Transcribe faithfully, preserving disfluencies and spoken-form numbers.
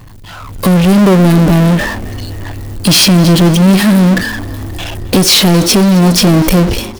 Orurembo rw'Ambarara, ishengero ry'ihanga, ekishaayi ky'enyuma ky'entebe.